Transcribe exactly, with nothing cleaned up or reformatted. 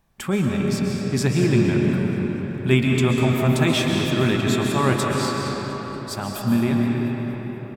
Between these is a healing miracle, leading to a confrontation with the religious authorities. Sound familiar?